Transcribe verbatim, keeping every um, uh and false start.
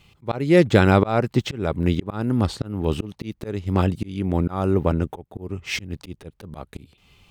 واریاہ جاناوار تہِ چھِ لَبنہٕ یِوان مثلن وۄزُل تیتر، ہمالیٲیی مونال، ونہٕ کۄکُر، شیٖنہٕ تیتر تہٕ باقی۔